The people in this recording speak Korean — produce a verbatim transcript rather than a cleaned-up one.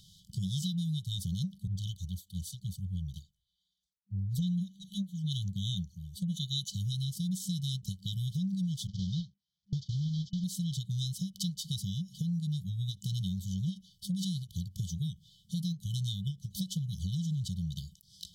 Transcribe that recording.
그 이 설명에 대해서는 공지를 받을 수도 있을 것으로 보입니다. 음, 우선 현금소송이라는 건 소비자가 재화나 서비스에 대한 대가로 현금을 지불하며 그러한 서비스를 제공한 사업장 측에서 현금이 오고 갔다는 영수증을 소비자에게 발급해주고 해당 거래 내역을 국세청으로 알려주는 제도입니다.